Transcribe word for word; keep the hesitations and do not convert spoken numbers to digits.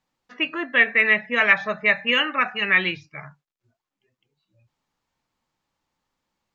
Y perteneció a la Asociación Racionalista.